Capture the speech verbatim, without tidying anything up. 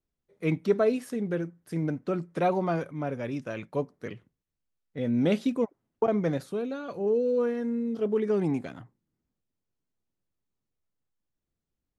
¿En qué país se, inver- se inventó el trago ma- margarita, el cóctel? ¿En México, en Cuba, en Venezuela o en República Dominicana?